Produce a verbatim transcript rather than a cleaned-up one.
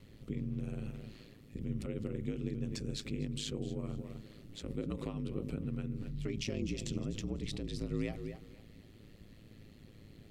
been uh, he's been very, very good leading into this game. So, uh, so I've got no qualms about putting him in. Three changes tonight. To what extent is that a reaction?